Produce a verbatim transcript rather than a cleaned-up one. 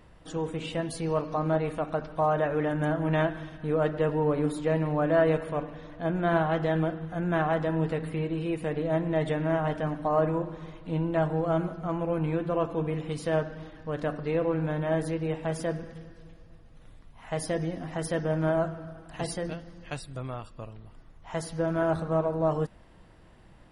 في الشمس والقمر فقد قال علماؤنا يؤدب ويسجن ولا يكفر. أما عدم, أما عدم تكفيره فلأن جماعة قالوا إنه أمر يدرك بالحساب وتقدير المنازل حسب حسب حسب ما حسب حسب ما أخبر الله حسب ما أخبر الله